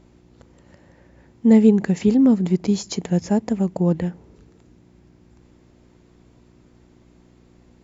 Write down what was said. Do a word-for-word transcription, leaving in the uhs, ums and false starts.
новинка фильмов две тысячи двадцатого года